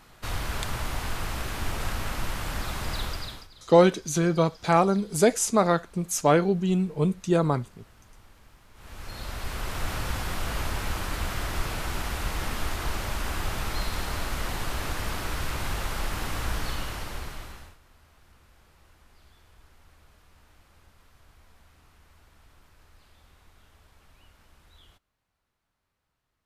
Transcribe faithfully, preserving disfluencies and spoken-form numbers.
Gold, Silber, Perlen, sechs Smaragden, zwei Rubinen und Diamanten.